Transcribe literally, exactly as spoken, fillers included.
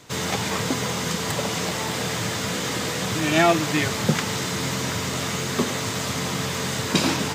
Now the deal.